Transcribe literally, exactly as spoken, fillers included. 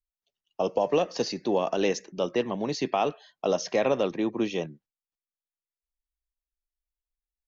El poble se situa a l'est del terme municipal, a l'esquerra del riu Brugent.